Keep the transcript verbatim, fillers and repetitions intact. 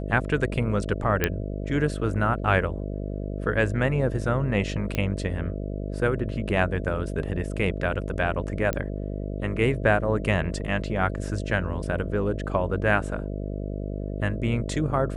After the king was departed, Judas was not idle, for as many of his own nation came to him, so did he gather those that had escaped out of the battle together, and gave battle again to Antiochus's generals at a village called Adasa. And being too hard